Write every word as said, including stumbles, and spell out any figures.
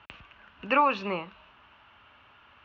дружные